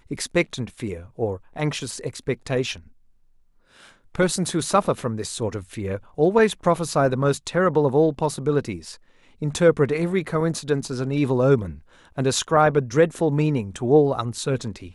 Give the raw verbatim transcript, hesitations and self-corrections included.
expectant fear, or anxious expectation. Persons who suffer from this sort of fear always prophesy the most terrible of all possibilities, interpret every coincidence as an evil omen, and ascribe a dreadful meaning to all uncertainty.